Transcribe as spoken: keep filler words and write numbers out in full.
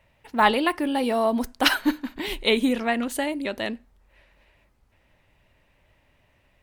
Välillä kyllä joo, mutta ei hirveän usein, joten